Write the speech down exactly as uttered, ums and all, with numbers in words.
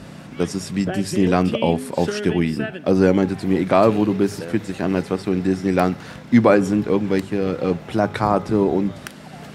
Das ist wie Disneyland auf, auf Steroiden. Also er meinte zu mir, egal wo du bist, es fühlt sich an, als was du in Disneyland. Überall sind irgendwelche äh, Plakate und